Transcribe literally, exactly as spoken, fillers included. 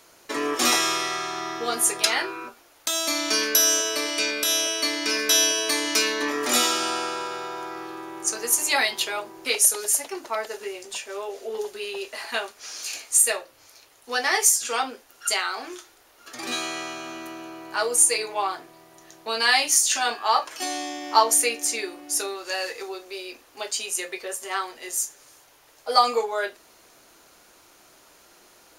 Once again. So this is your intro. Okay, so the second part of the intro will be, um, so when I strum down, I will say one. When I strum up, I'll say two, so that it would be much easier because down is a longer word.